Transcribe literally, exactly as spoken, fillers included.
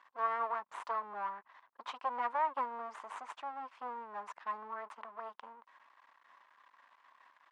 Laura wept still more, but she could never again lose the sisterly feeling those kind words had awakened.